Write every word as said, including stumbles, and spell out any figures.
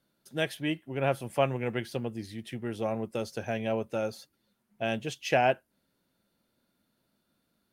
next week. We're going to have some fun. We're going to bring some of these YouTubers on with us to hang out with us and just chat.